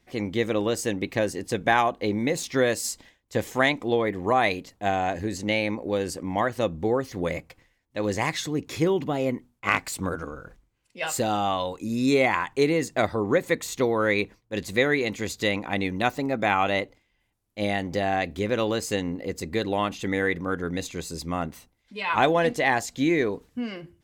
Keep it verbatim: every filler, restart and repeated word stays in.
and give it a listen because it's about a mistress to Frank Lloyd Wright, uh, whose name was Martha Borthwick, that was actually killed by an axe murderer. Yep. So, yeah, it is a horrific story, but it's very interesting. I knew nothing about it, and uh, give it a listen. It's a good launch to Married Murder Mistresses Month. Yeah. I wanted to ask you, hmm.